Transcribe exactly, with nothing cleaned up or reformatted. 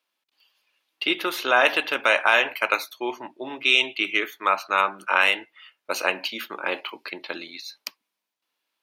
Titus leitete bei allen Katastrophen umgehend die Hilfsmaßnahmen ein, was einen tiefen Eindruck hinterließ.